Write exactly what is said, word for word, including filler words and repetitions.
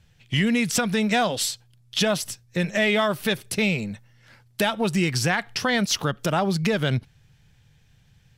You need something else, just an A R fifteen. That was the exact transcript that I was given